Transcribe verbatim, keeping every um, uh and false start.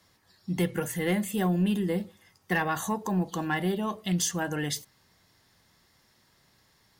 De procedencia humilde, trabajó como camarero en su adolescencia.